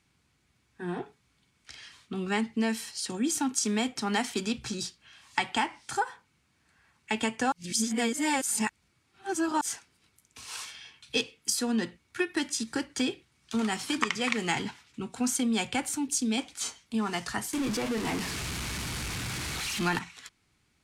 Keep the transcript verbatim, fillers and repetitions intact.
Hein? Donc vingt-neuf sur huit centimètres, on a fait des plis. À quatre, à quatorze, et sur notre plus petit côté, on a fait des diagonales. Donc on s'est mis à quatre centimètres et on a tracé les diagonales. Voilà.